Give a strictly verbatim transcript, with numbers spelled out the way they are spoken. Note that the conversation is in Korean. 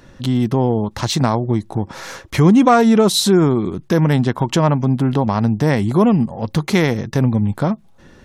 기도 다시 나오고 있고 변이 바이러스 때문에 이제 걱정하는 분들도 많은데 이거는 어떻게 되는 겁니까?